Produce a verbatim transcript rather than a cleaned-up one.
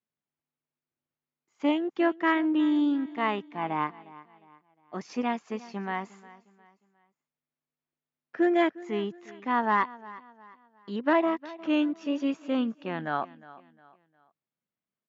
選挙管理委員会からお知らせします。くがついつかは茨城県知事選挙の